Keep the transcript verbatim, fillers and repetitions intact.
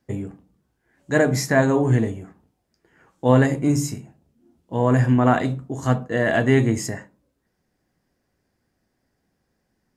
أيوه قرب استاجا وهليو أوله إنسي أوله ملائك وخد أديجيسه